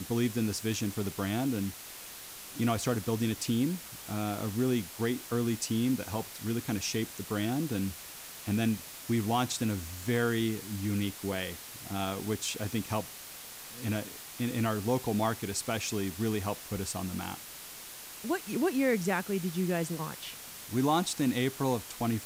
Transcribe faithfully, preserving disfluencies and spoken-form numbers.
believed in this vision for the brand. And, you know, I started building a team, uh, a really great early team that helped really kind of shape the brand. And, and then we launched in a very unique way, uh, which I think helped in a, in, in our local market, especially really helped put us on the map. What, what year exactly did you guys launch? We launched in April of twenty